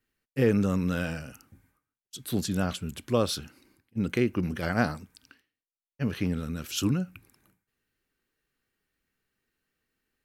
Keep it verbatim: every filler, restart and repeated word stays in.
En dan uh, stond hij naast me te plassen. En dan keken we elkaar aan. En we gingen dan even zoenen.